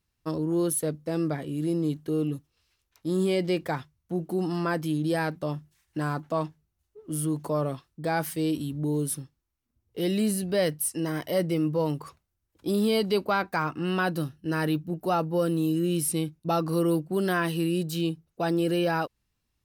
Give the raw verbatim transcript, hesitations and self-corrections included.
ruo Septemba iri na itoolu, ihe dịka puku mmadụ iri atọ na atọ zukọrọ gafee igbe ozu Elizabeth na Edinburgh. Ihe dịkwa ka mmadụ narị puku abụọ na iri ise gbagoro okwu n'ahịrị iji kwanyere ya